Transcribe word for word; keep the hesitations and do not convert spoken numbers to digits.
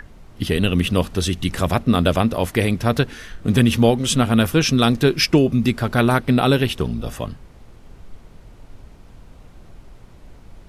Ich erinnere mich noch, dass ich die Krawatten an der Wand aufgehängt hatte, und wenn ich morgens nach einer frischen langte, stoben die Kakerlaken in alle Richtungen davon.